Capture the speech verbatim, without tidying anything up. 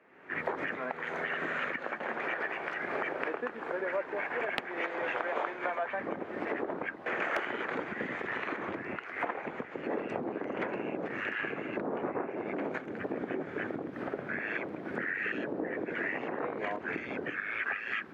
Tu sais, tu peux les voir sortir et puis je vais aller demain matin.